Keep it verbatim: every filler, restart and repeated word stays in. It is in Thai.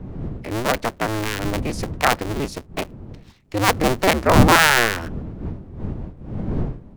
เห็นว่าจะแต่งงานวันที่สิบเก้าถึงยี่สิบเอ็ดที่ว่าตื่นเต้นเพราะว่า